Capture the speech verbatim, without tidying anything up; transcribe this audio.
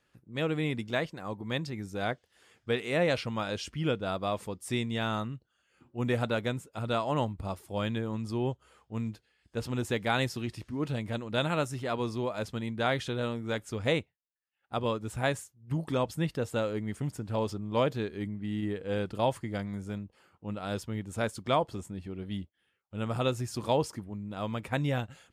mehr oder weniger die gleichen Argumente gesagt, weil er ja schon mal als Spieler da war vor zehn Jahren und er hat da ganz, hat da auch noch ein paar Freunde und so und dass man das ja gar nicht so richtig beurteilen kann. Und dann hat er sich aber so, als man ihn dargestellt hat und gesagt so, hey, aber das heißt, du glaubst nicht, dass da irgendwie fünfzehntausend Leute irgendwie äh, draufgegangen sind und alles mögliche. Das heißt, du glaubst es nicht, oder wie? Und dann hat er sich so rausgewunden. Aber man kann ja,